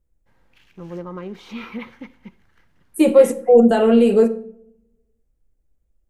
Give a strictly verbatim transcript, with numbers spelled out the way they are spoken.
non voleva mai uscire. Sì, poi spuntano lì così.